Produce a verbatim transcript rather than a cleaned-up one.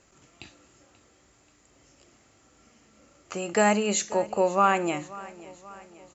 ты горишь коко ваня